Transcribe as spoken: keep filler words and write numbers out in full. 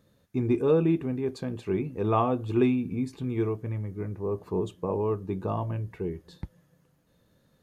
In the early twentieth century, a largely Eastern European immigrant workforce powered the garment trades.